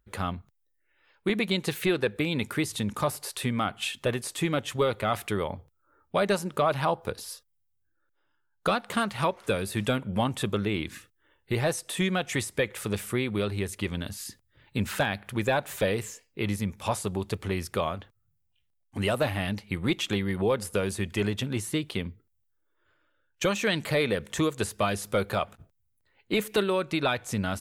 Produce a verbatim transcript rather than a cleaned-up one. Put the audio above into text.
come. We begin to feel that being a Christian costs too much, that it's too much work after all. Why doesn't God help us? God can't help those who don't want to believe. He has too much respect for the free will he has given us. In fact, without faith, it is impossible to please God. On the other hand, he richly rewards those who diligently seek him. Joshua and Caleb, two of the spies, spoke up. If the Lord delights in us,